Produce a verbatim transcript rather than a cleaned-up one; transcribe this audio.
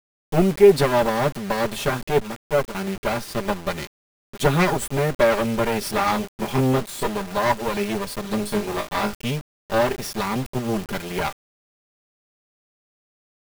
उनके जवाबात बादशाह के मक्का जाने का सबब बने, जहां उसने पैगंबर इस्लाम मोहम्मद सल्लल्लाहु अलैहि वसल्लम से मुलाकात की और इस्लाम कबूल कर लिया।